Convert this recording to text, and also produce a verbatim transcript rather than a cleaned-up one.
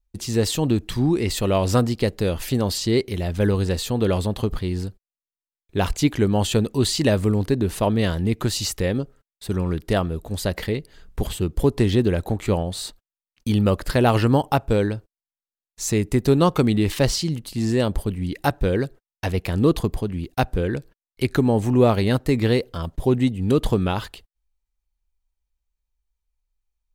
l'utilisation de tout et sur leurs indicateurs financiers et la valorisation de leurs entreprises. L'article mentionne aussi la volonté de former un écosystème, selon le terme consacré, pour se protéger de la concurrence. Il moque très largement Apple. C'est étonnant comme il est facile d'utiliser un produit Apple avec un autre produit Apple et comment vouloir y intégrer un produit d'une autre marque